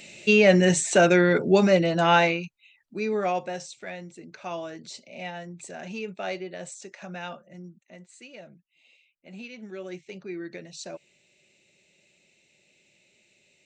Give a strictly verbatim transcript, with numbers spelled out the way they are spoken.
He and this other woman and I, we were all best friends in college, and, uh, he invited us to come out and and see him, and he didn't really think we were gonna show